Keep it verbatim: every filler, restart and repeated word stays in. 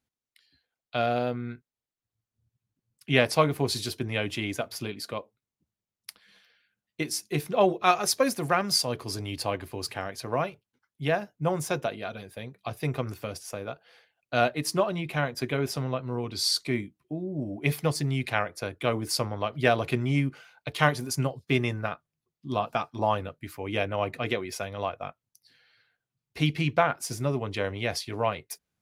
Um, yeah, Tiger Force has just been the O Gs, absolutely, Scott. It's if oh, I suppose the Ram Cycle's a new Tiger Force character, right? Yeah, no one said that yet. I don't think. I think I'm the first to say that. Uh, it's not a new character. Go with someone like Marauder's Scoop. Ooh, if not a new character, go with someone like yeah, like a new a character that's not been in that like that lineup before. Yeah, no, I, I get what you're saying. I like that. P P Bats is another one, Jeremy. Yes, you're right.